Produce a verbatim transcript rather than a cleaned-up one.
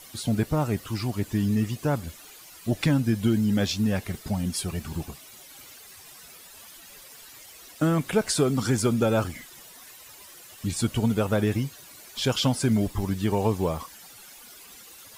Son départ ait toujours été inévitable. Aucun des deux n'imaginait à quel point il serait douloureux. Un klaxon résonne dans la rue. Il se tourne vers Valérie, cherchant ses mots pour lui dire au revoir.